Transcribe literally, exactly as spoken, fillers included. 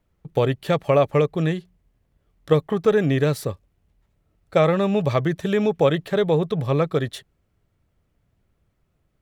ପରୀକ୍ଷା ଫଳାଫଳକୁ ନେଇ ପ୍ରକୃତରେ ନିରାଶ, କାରଣ ମୁଁ ଭାବିଥିଲି ମୁଁ ପରୀକ୍ଷାରେ ବହୁତ ଭଲ କରିଛି।